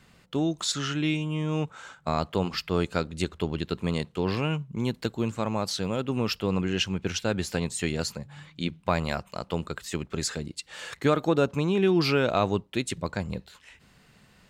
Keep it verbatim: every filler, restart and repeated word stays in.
То, к сожалению, а о том, что и как, где кто будет отменять, тоже нет такой информации. Но я думаю, что на ближайшем оперштабе станет все ясно и понятно о том, как это все будет происходить. ку ар-коды отменили уже, а вот эти пока нет.